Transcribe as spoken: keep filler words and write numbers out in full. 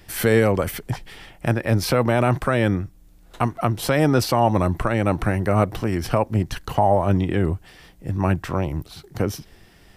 failed. I f and and so, man, I'm praying. I'm I'm saying this psalm, and I'm praying. I'm praying. God, please help me to call on you in my dreams, because